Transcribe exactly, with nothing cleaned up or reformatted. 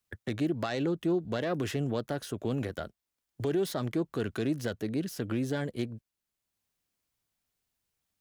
म्हणटकीर बायलो त्यो बऱ्या भशेन वताक सुकोवन घेतात. बऱ्यो सामक्यो करकरीत जातकीर सगळीं जाण एक